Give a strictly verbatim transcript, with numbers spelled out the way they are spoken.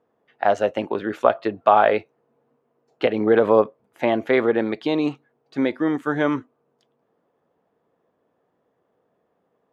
as I think was reflected by getting rid of a fan favorite in McKinney to make room for him.